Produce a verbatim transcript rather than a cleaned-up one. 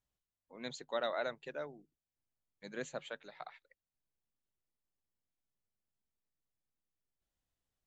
ونمسك ورقة وقلم كده وندرسها بشكل أحلى.